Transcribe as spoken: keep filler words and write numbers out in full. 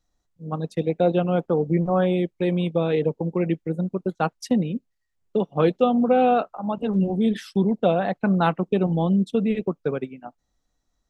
মানে ছেলেটা যেন একটা অভিনয় প্রেমী বা এরকম করে রিপ্রেজেন্ট করতে চাচ্ছেনি। তো হয়তো আমরা আমাদের মুভির শুরুটা একটা নাটকের মঞ্চ দিয়ে করতে পারি কিনা।